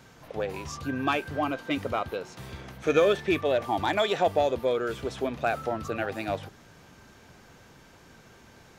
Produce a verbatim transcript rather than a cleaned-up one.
ways you might want to think about this. For those people at home, I know you help all the boaters with swim platforms and everything else.